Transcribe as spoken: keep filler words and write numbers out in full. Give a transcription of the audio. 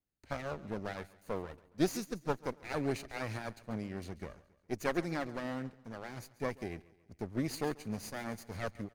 Power Your Life Forward. This is the book that I wish I had twenty years ago. It's everything I've learned in the last decade with the research and the science to help you